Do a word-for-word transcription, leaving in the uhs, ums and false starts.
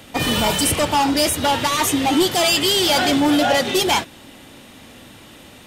है, जिसको कांग्रेस बर्दाश्त नहीं करेगी। यदि मूल्य वृद्धि में